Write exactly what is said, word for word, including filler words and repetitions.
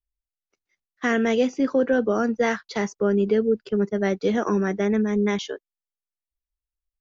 خرمگسی خود را به آن زخم چسبانیده بود که متوجه آمدن من نشد.